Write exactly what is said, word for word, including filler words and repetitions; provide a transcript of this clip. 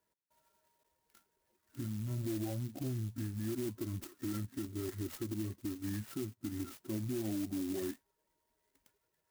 El nuevo banco impidió la transferencia de reservas de divisas del Estado a Uruguay.